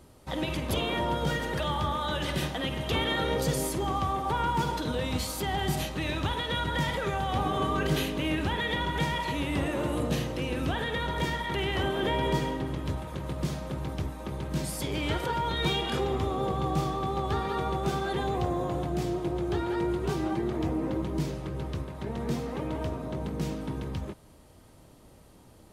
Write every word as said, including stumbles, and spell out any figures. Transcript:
And make a deal with God, and I get him to swap our places. Be running up that road, be running up that hill, be running up that building. See if I only could, oh.